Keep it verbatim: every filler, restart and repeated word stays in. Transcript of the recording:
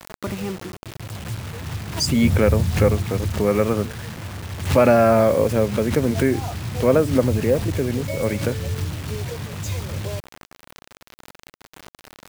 por ejemplo. Sí, claro, claro, claro, toda la razón. Para, o sea, básicamente, todas las, la mayoría de aplicaciones ahorita